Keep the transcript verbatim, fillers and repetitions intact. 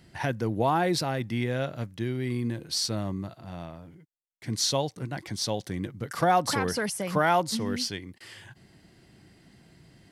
had the wise idea of doing some uh, consult, not consulting, but crowdsourcing. Crowdsourcing. crowdsourcing. Mm-hmm.